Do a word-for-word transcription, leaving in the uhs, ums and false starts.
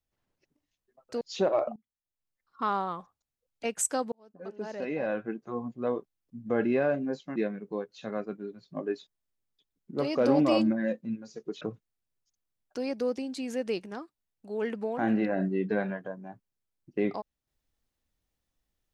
तो अच्छा। हाँ, टैक्स का बहुत अरे तो पंगा सही है रहता है। यार, फिर तो मतलब बढ़िया इन्वेस्टमेंट दिया मेरे को, अच्छा खासा बिजनेस नॉलेज। तो मतलब ये दो करूंगा अब तीन मैं इनमें से कुछ तो। तो ये दो तीन चीजें देखना, गोल्ड हाँ बॉन्ड। जी हाँ जी, डन है डन है। ठीक।